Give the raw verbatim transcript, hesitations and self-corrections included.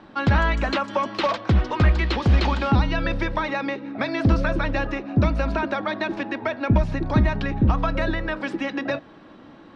I like a fuck fuck. Who make it pussy good? No hire me fi fire me. Many to society. Don't them start a riot fit the bread. No bust it quietly. Have a girl in every state. The